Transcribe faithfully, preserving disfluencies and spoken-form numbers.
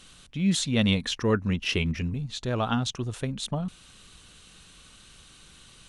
"Do you see any extraordinary change in me?" Stella asked with a faint smile.